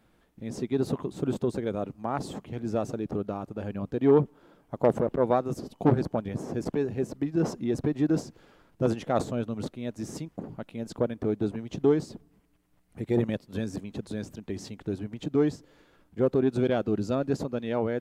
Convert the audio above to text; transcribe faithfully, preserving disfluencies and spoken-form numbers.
Em seguida, solicitou ao secretário Márcio que realizasse a leitura da ata da reunião anterior, a qual foi aprovada as correspondências recebidas e expedidas das indicações números quinhentos e cinco a quinhentos e quarenta e oito de dois mil e vinte e dois, requerimento duzentos e vinte a duzentos e trinta e cinco de dois mil e vinte e dois, de autoria dos vereadores Anderson, Daniel, Edson,